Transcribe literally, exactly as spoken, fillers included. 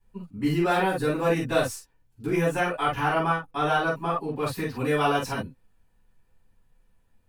बिहीबार जनवरी दस, दुई हजार अठारमा अदालतमा उपस्थित हुनेवाला छन्।